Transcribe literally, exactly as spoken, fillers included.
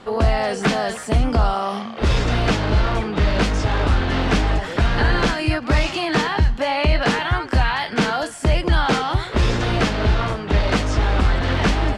Where's the single? Oh, you're breaking up, babe. I don't got no signal.